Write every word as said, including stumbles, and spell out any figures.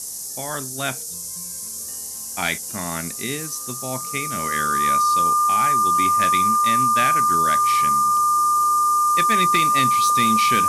far left icon is the volcano area, so I will be heading in that direction. If anything interesting should